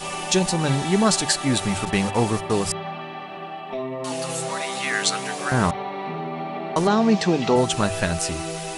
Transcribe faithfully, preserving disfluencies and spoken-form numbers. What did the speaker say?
Gentlemen, you must excuse me for being over-philosophical. forty years underground. Allow me to indulge my fancy